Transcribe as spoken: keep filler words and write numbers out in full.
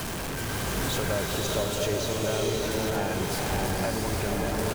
so that he starts chasing them and everyone can